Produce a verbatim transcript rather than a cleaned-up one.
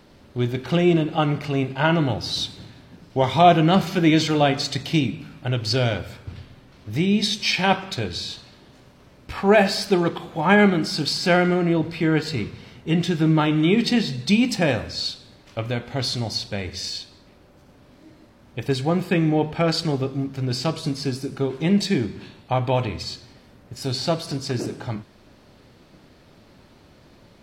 with the clean and unclean animals were hard enough for the Israelites to keep and observe. These chapters press the requirements of ceremonial purity into the minutest details of their personal space. If there's one thing more personal than, than the substances that go into our bodies, it's those substances that come